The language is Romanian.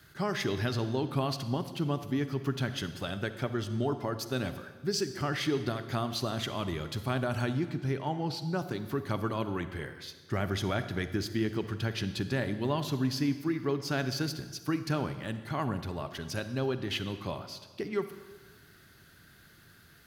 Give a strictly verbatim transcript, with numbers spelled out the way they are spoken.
CarShield has a low-cost month-to-month vehicle protection plan that covers more parts than ever. Visit carshield.com slash audio to find out how you can pay almost nothing for covered auto repairs. Drivers who activate this vehicle protection today will also receive free roadside assistance, free towing, and car rental options at no additional cost. Get your...